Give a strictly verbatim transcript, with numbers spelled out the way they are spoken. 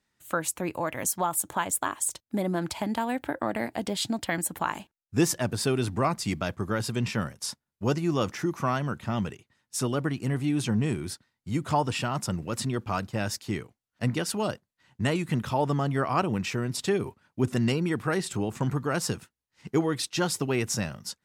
First three orders while supplies last. Minimum ten dollars per order. Additional terms apply. This episode is brought to you by Progressive Insurance. Whether you love true crime or comedy, celebrity interviews or news, you call the shots on what's in your podcast queue. And guess what? Now you can call them on your auto insurance too with the Name Your Price tool from Progressive. It works just the way it sounds.